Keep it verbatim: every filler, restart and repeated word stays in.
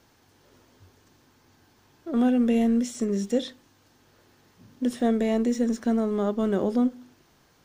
Umarım beğenmişsinizdir. Lütfen beğendiyseniz kanalıma abone olun.